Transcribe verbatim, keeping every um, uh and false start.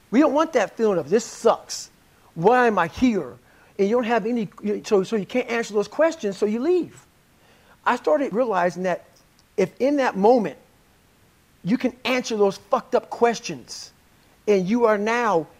We don't want that feeling of this sucks. Why am I here? And you don't have any, so, so you can't answer those questions, so you leave. I started realizing that if in that moment you can answer those fucked up questions and you are now